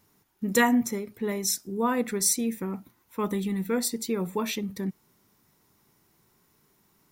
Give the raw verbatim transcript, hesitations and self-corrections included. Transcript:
Dante plays wide receiver for the University of Washington.